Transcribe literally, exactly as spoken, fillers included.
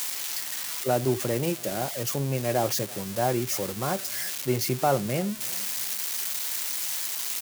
La dufrenita és un mineral secundari format principalment